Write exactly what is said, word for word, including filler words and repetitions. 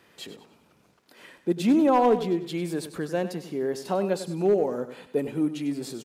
to. The genealogy of Jesus presented here is telling us more than who Jesus'